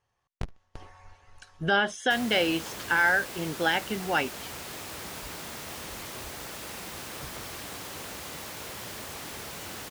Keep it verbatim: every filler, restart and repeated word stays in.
The Sundays are in black and white.